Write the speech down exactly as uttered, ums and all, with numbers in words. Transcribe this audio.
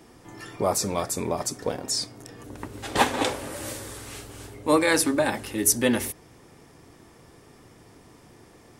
Lots and lots and lots of plants. Well guys, we're back. It's been a